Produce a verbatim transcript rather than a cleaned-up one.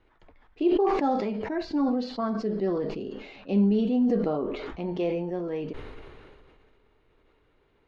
People felt a personal responsibility in meeting the boat and getting the latest.